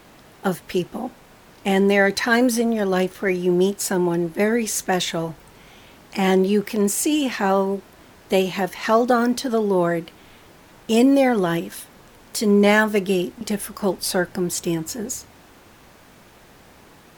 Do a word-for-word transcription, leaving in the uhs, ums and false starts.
of people. And there are times in your life where you meet someone very special and you can see how they have held on to the Lord in their life to navigate difficult circumstances.